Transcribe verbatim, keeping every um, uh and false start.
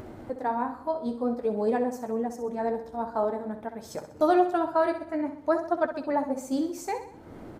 de trabajo y contribuir a la salud y la seguridad de los trabajadores de nuestra región. Todos los trabajadores que estén expuestos a partículas de sílice